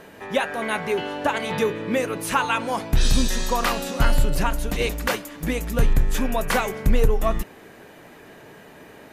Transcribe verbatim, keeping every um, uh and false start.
यातना देऊ तानी देऊ मेरो छाला म जुन्छु कराउँछु आँसु झार्छु एक्लै बेग्लै छु म जाऊ मेरो